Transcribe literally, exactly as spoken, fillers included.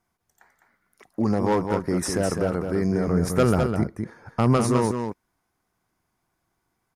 Una volta che i server vennero installati, Amazon